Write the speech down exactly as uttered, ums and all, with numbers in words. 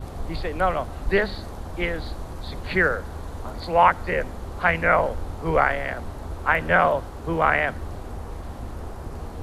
He said, no, no, this is secure. It's locked in. I know who I am. I know who I am.